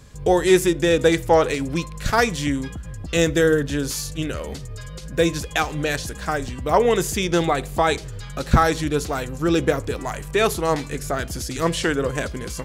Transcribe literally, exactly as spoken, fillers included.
Or is it that they fought a weak kaiju and they're just, you know, they just outmatched the kaiju? But I want to see them like fight a kaiju that's like really about their life. That's what I'm excited to see. I'm sure that'll happen at some